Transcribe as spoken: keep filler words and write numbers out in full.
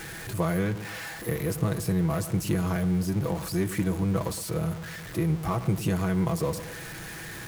Weil äh, erstmal ist in den meisten Tierheimen sind auch sehr viele Hunde aus äh, den Patentierheimen, also aus